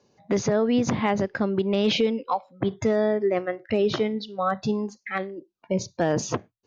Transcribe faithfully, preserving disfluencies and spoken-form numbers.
The service has a combination of bitter lamentations, matins and vespers.